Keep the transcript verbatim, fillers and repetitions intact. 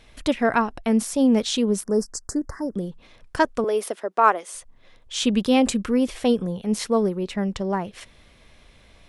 lifted her up, and seeing that she was laced too tightly, cut the lace of her bodice. She began to breathe faintly and slowly returned to life.